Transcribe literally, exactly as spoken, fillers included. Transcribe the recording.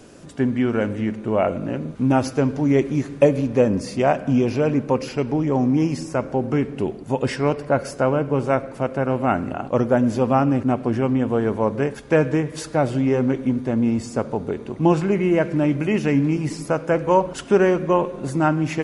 z tym biurem wirtualnym, następuje ich ewidencja i jeżeli potrzebują miejsca pobytu w ośrodkach stałego zakwaterowania organizowanych na poziomie wojewody, wtedy wskazujemy im te miejsca pobytu. Możliwie jak najbliżej miejsca tego, z którego z nami się